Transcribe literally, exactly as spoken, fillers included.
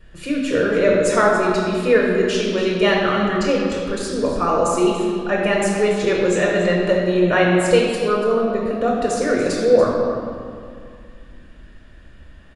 future, it was hardly to be feared that she would again undertake to pursue a policy against which it was evident that the United States were willing to conduct a serious war.